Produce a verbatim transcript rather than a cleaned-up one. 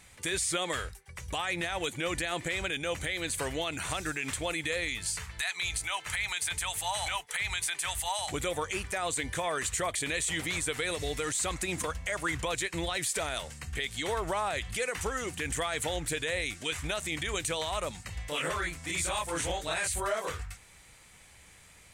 This summer, buy now with no down payment and no payments for one hundred twenty days. That means no payments until fall. No payments until fall. With over eight thousand cars, trucks, and S U Vs available, there's something for every budget and lifestyle. Pick your ride, get approved, and drive home today with nothing due until autumn. But hurry, these offers won't last forever.